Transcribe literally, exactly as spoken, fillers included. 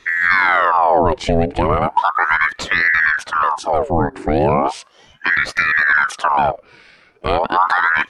What you would get out of people that have trained in instruments and have worked for years, understanding an instrument, and encoding it